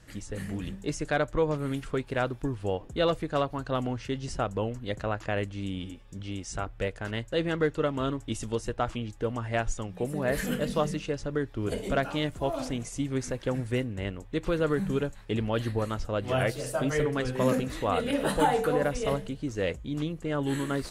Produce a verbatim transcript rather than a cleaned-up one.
Isso é bullying. Esse cara provavelmente foi criado por vó. E ela fica lá com aquela mão cheia de sabão e aquela cara de, de sapeca, né? Daí vem a abertura, mano. E se você tá afim de ter uma reação como essa, é só assistir essa abertura. Pra quem é fotossensível, isso aqui é um veneno. Depois da abertura, ele mó de boa na sala de artes, pensa numa escola abençoada. Pode escolher a sala que quiser. E nem tem aluno na escola.